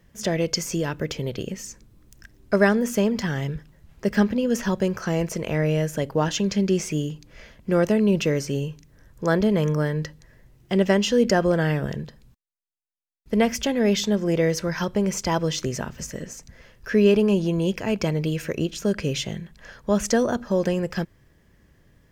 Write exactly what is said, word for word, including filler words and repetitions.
started to see opportunities. Around the same time, the company was helping clients in areas like Washington, D C, northern New Jersey, London, England, and eventually Dublin, Ireland. The next generation of leaders were helping establish these offices, creating a unique identity for each location while still upholding the company.